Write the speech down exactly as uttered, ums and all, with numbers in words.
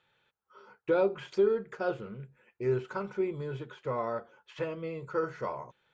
Doug's third cousin is country music star Sammy Kershaw.